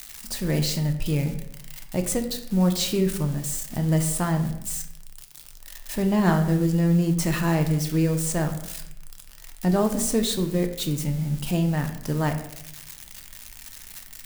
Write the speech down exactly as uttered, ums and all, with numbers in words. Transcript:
alteration appeared, except more cheerfulness and less silence. For now there was no need to hide his real self, and all the social virtues in him came out delight.